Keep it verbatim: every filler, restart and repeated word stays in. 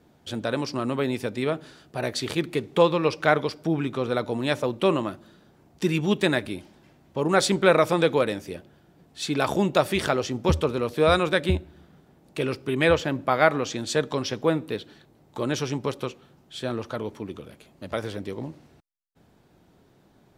Presentaremos una nueva iniciativa para exigir que todos los cargos públicos de la comunidad autónoma tributen aquí, por una simple razón de coherencia. Si la Junta fija los impuestos de los ciudadanos de aquí, que los primeros en pagarlos y en ser consecuentes con esos impuestos sean los cargos públicos de aquí. Me parece sentido común.